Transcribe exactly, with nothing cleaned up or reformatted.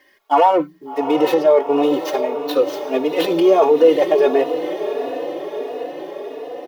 আমার বিদেশে যাওয়ার কোনো ইচ্ছা নেই, বুঝছো? মানে বিদেশে গিয়ে হুদাই দেখা যাবে